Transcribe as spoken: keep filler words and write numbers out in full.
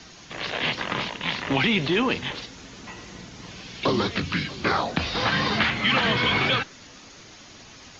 What are you doing? I let the beat down. You know